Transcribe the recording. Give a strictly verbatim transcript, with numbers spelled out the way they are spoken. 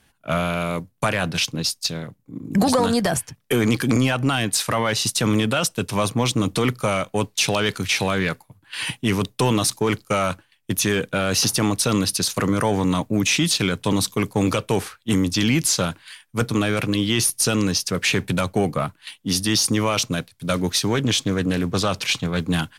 э, порядочность. Google не, не даст. Ни, ни одна цифровая система не даст. Это возможно только от человека к человеку. И вот то, насколько эти э, системы ценностей сформирована у учителя, то, насколько он готов ими делиться, в этом, наверное, есть ценность вообще педагога. И здесь неважно, это педагог сегодняшнего дня, либо завтрашнего дня.